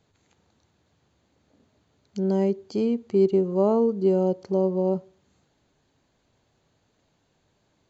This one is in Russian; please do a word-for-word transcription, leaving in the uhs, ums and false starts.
найти перевал дятлова